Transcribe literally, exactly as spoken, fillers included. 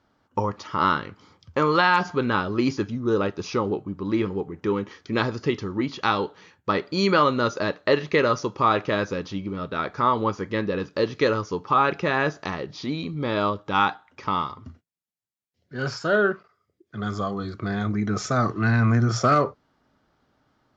or time. And last but not least, if you really like the show and what we believe and what we're doing, do not hesitate to reach out by emailing us at educatehustlepodcast at gmail dot com. Once again, that is educatehustlepodcast at gmail dot com. Yes, sir. And as always, man, lead us out, man. Lead us out.